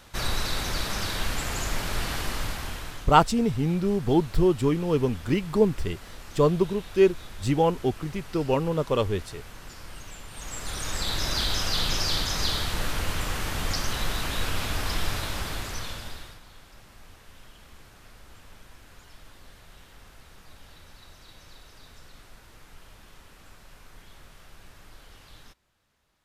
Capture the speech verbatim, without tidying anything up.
প্রাচীন হিন্দু, বৌদ্ধ, জৈন এবং গ্রীক গ্রন্থে চন্দ্রগুপ্তের জীবন ও কৃতিত্ব বর্ণনা করা হয়েছে।